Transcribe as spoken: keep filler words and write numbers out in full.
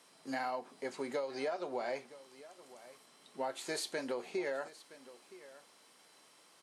Now, if we go the other way, watch this spindle here.